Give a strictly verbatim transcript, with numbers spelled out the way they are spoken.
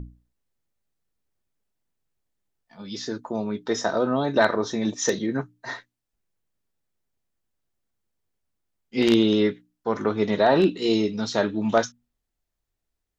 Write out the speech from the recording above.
Uy, eso es como muy pesado, ¿no? El arroz en el desayuno. Eh, por lo general, eh, no sé, algún bas-